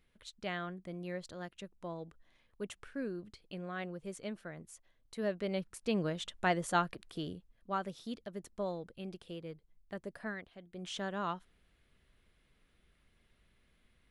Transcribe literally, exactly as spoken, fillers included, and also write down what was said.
down the nearest electric bulb, which proved, in line with his inference, to have been extinguished by the socket key, while the heat of its bulb indicated that the current had been shut off.